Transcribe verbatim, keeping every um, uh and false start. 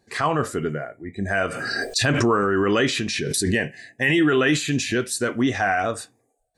counterfeit of that. We can have temporary relationships. Again, any relationships that we have